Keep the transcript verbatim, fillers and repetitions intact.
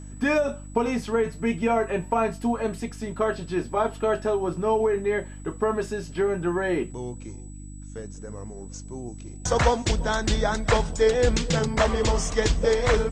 Still, police raids Big Yard and finds two M sixteen cartridges. Vybz Kartel was nowhere near the premises during the raid. Okay. Feds them a move spooky. So come put on the handcuff them. Remember me must get bail.